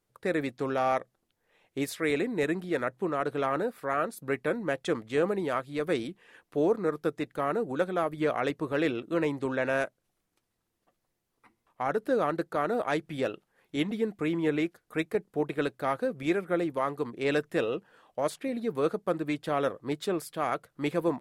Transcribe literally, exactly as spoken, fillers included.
தெரிவித்துள்ளார். இஸ்ரேலின் நெருங்கிய நட்பு நாடுகளான பிரான்ஸ், பிரிட்டன் மற்றும் ஜெர்மனி ஆகியவை போர் நிறுத்தத்திற்கான உலகளாவிய அழைப்புகளில் இணைந்துள்ளன. அடுத்த ஆண்டுக்கான I P L Indian premier league cricket போட்டிகளுக்காக வீரர்களை வாங்கும் ஏலத்தில் ஆஸ்திரேலிய வேகப்பந்து வீச்சாளர் மிச்சல் ஸ்டார்க் மிகவும்